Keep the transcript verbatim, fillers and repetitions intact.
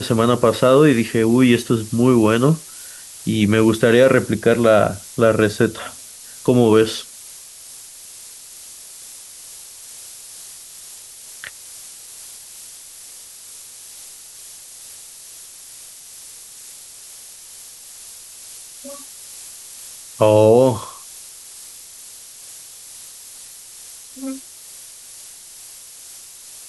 semana pasado y dije, uy, esto es muy bueno y me gustaría replicar la, la receta. ¿Cómo ves? Oh,